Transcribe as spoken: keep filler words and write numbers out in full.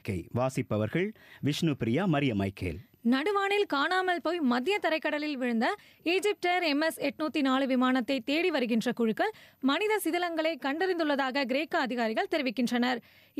வாசிப்பவர்கள் Vishnu Priya, Maria Michael. நடுவானில் காணாமல் போய் மத்திய தரைக்கடலில் விழுந்த ஈஜிப்டர் எம் எஸ் எட்நூத்தி நாலு விமானத்தை தேடி வருகின்ற குழுக்கள் மனித சிதிலங்களை கண்டறிந்துள்ளதாக கிரேக்க அதிகாரிகள் தெரிவிக்கின்றனர்.